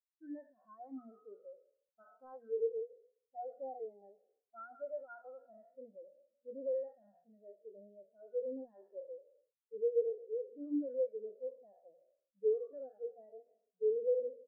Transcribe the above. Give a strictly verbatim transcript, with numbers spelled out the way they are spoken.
ഉള്ള സഹായമായിക്കോട്ടെ പക്കാ വീടുകൾ, ശൗചാലയങ്ങൾ, പാചകവാതക കണക്ഷനുകൾ, കുടിവെള്ള കണക്ഷനുകൾ തുടങ്ങിയ സൗകര്യങ്ങളായിക്കോട്ടെ ഇവയുടെ ഏറ്റവും വലിയ ഗുണഭോക്താക്കൾ ഗോത്രവർഗക്കാരും ദളിതരും